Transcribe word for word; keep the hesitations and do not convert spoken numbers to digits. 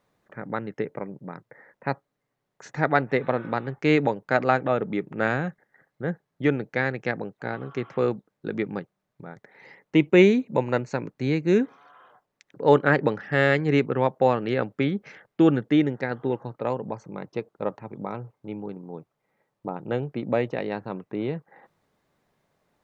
ថាបាននីតិប្រតិបត្តិថាស្ថាប័ននីតិប្រតិបត្តិហ្នឹងគេបង្កើតឡើងដោយរបៀបណាណាយន្តការនៃការបង្កើតហ្នឹងគេធ្វើរបៀបម៉េចបាទទីពីរបំណិនសម្បទាគឺបងអូនអាចបង្ហាញរៀបរាប់ពណ៌នាអំពីតួនាទីនិងការទទួលខុសត្រូវរបស់សមាជិករដ្ឋាភិបាលនីមួយៗបាទនឹងទីបីចរិយាសម្បទា